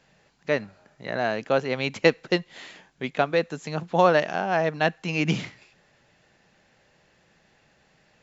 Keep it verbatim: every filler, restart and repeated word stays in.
Kan? Ya lah, because M eighty happen, we come back to Singapore like ah I have nothing already.